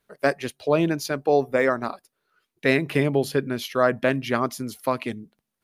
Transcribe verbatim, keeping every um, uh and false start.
That just plain and simple, they are not. Dan Campbell's hitting his stride. Ben Johnson's fucking